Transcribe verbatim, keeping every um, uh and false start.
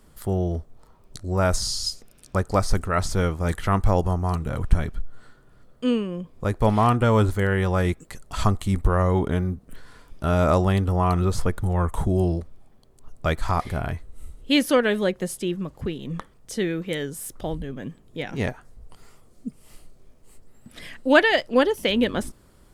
full, less like less aggressive, like Jean-Paul Belmondo type. Mm. Like Belmondo is very like hunky bro, and uh, Alain Delon is just like more cool, like hot guy. He's sort of like the Steve McQueen to his Paul Newman. Yeah. Yeah. What a what a thing it must